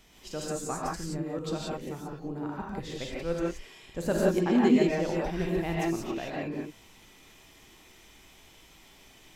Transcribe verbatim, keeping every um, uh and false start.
dass das Wachstum der Wirtschaft jetzt nach Corona abgeschwächt wird. Deshalb sind die Anleger ja auch keine Fans von Steigern.